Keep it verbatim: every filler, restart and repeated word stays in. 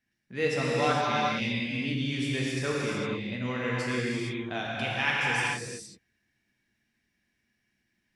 this on the blockchain, and you need to use this token in order to uh, get access to this.